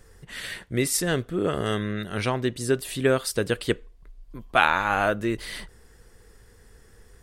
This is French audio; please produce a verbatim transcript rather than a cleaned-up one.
Mais c'est un peu un, un genre d'épisode filler, c'est-à-dire qu'il n'y a pas des...